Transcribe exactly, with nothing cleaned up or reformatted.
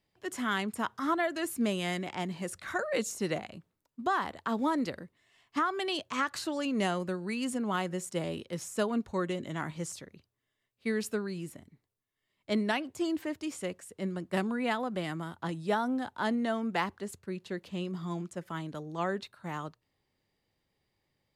the time to honor this man and his courage today. But I wonder, how many actually know the reason why this day is so important in our history? Here's the reason. In nineteen fifty-six, in Montgomery, Alabama, a young, unknown Baptist preacher came home to find a large crowd